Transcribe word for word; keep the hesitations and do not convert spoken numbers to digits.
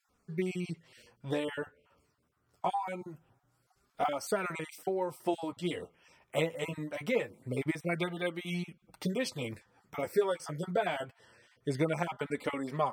be there on uh, Saturday for Full Gear. And, and again, maybe it's not W W E conditioning, but I feel like something bad is going to happen to Cody's mom.